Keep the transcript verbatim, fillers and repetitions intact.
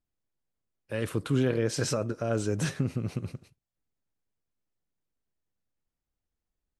Eh, il faut tout gérer, c'est ça, de A à Z.